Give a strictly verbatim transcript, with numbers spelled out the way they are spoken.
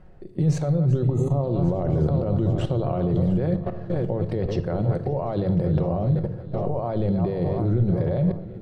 İnsanın duygusal varlığında, duygusal aleminde ortaya çıkan, o alemde doğan, o alemde ürün veren